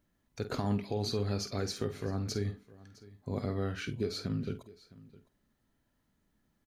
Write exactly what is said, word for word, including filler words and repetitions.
The Count also has eyes for Franzi, however she gives him the